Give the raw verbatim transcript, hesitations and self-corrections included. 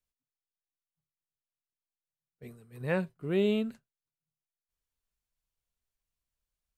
Bring them in here. Green.